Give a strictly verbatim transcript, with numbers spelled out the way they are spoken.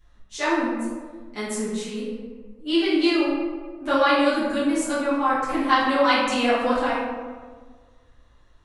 Sharons, answered she, even you, though I know the goodness of your heart, can have no idea of what I